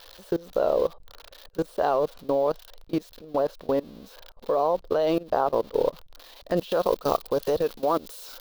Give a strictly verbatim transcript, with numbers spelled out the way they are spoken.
just as though the south, north, east, and west winds were all playing battledore and shuttlecock with it at once.